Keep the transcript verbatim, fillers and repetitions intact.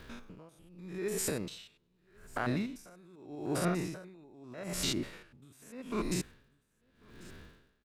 interessante. Ali, organizando o leste do centro